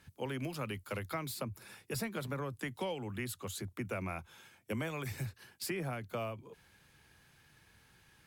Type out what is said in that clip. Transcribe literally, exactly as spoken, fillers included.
oli musadikkari kanssa. Ja sen kanssa me ruvettiin kouludiskos sit pitämään. Ja meillä oli siihen aikaan